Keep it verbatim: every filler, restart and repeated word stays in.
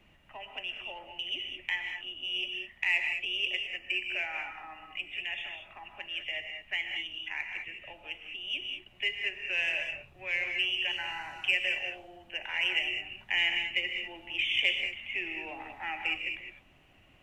company called Meese, M E E S E. It's a big uh, um, international company that's sending packages overseas. This is uh, where we're gonna gather all the items, and this will be shipped to uh, basically